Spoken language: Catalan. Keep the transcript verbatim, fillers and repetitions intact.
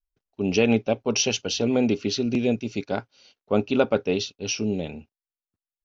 congènita pot ser especialment difícil d'identificar quan qui la pateix és un nen.